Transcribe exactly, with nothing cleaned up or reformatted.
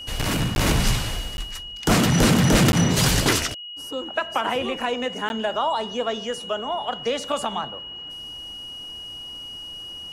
पढ़ाई लिखाई में ध्यान लगाओ, आई ए एस बनो और देश को संभालो।